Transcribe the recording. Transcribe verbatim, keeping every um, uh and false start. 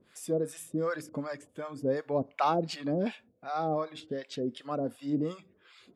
Senhoras e senhores, como é que estamos aí? Boa tarde, né? Ah, olha o chat aí, que maravilha, hein?